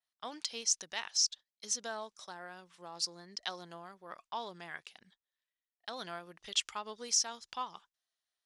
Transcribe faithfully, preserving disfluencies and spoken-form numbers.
Own taste the best. Isabel, Clara, Rosalind, Eleanor were all American. Eleanor would pitch probably Southpaw.